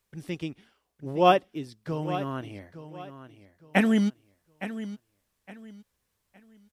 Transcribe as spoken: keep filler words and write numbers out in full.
been thinking, what is going what on here? Going on here? And rem- and rem- and rem- and rem-